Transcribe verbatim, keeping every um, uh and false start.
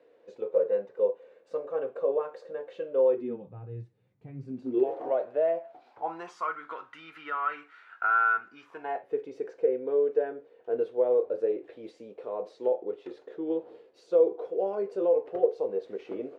look identical. Some kind of coax connection, no idea what that is. Kensington lock right there. On this side we've got D V I, um, Ethernet fifty-six K modem, and as well as a P C card slot, which is cool. So quite a lot of ports on this machine.